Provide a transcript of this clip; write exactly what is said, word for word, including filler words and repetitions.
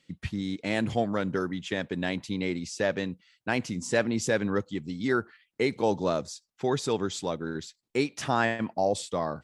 P and Home Run Derby champ in nineteen eighty-seven, nineteen seventy-seven Rookie of the Year, eight Gold Gloves, four Silver Sluggers, eight-time All-Star,